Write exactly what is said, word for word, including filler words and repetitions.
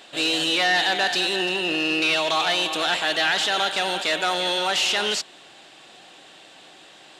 فيه يا أبت إني رأيت أحد عشر كوكبا والشمس